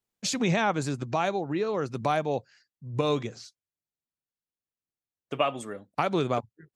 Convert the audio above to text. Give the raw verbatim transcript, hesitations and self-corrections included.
question we have is, is the Bible real or is the Bible bogus? The Bible's real. I believe the Bible's real.